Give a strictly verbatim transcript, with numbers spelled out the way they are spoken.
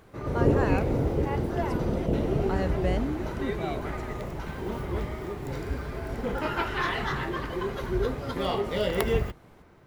I have. I have been.